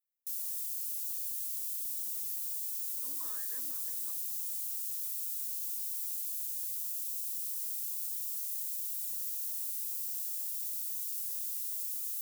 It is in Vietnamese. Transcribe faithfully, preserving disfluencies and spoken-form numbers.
Đúng rồi, nếu mà bạn học